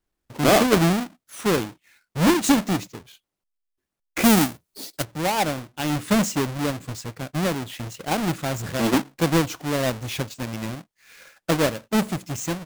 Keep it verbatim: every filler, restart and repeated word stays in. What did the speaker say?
O que aconteceu ali foi muitos artistas que apelaram à infância de Guilherme Fonseca, à minha adolescência, à minha fase rap, cabelos colados, t-shirts da Eminem. Agora, o fifty Cent